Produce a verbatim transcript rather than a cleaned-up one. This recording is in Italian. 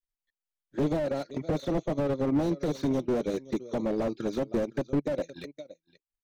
Rivera, in questo lo fa veronemente il signor Duretti, come l'altro esordiente Bulgarelli.